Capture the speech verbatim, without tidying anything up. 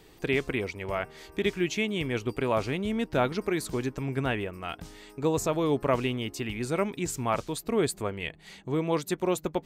прежнего. Переключение между приложениями также происходит мгновенно. Голосовое управление телевизором и смарт-устройствами. Вы можете просто попросить